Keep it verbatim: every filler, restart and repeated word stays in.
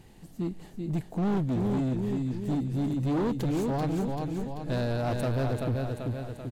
de, de clubes, de, de, de, de outras formas, é, através da